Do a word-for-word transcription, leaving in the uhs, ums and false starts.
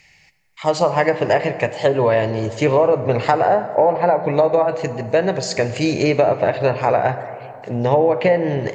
حصل حاجة في الآخر كانت حلوة يعني، في غرض من الحلقة. اه الحلقة كلها ضاعت في الدبانة، بس كان في إيه بقى في آخر الحلقة؟ إن هو كان